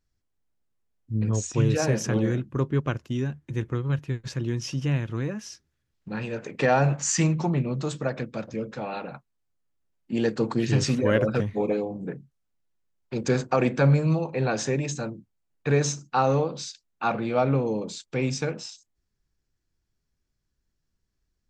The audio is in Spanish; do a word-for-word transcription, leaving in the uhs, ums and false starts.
En No puede silla ser, de salió ruedas. del propio partida, del propio partido salió en silla de ruedas. Imagínate, quedan cinco minutos para que el partido acabara y le tocó irse en Qué silla de ruedas al fuerte. pobre hombre. Entonces, ahorita mismo en la serie están tres a dos arriba los Pacers